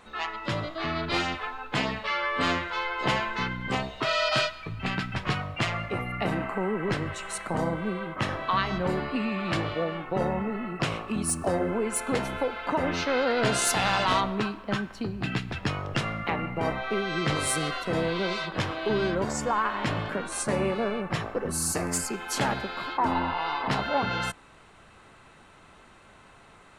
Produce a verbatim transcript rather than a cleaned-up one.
Just call me, I know he won't bore me. He's always good for kosher salami and tea. And Bob is a tailor who looks like a sailor with a sexy tattoo carve on his